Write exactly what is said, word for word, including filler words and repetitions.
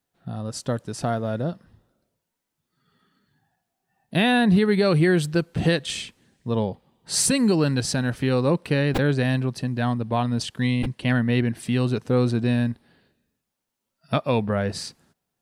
Uh, let's start this highlight up. And here we go. Here's the pitch. Little single into center field. Okay, there's Andrelton down at the bottom of the screen. Cameron Maybin fields it, throws it in. Uh-oh, Bryce.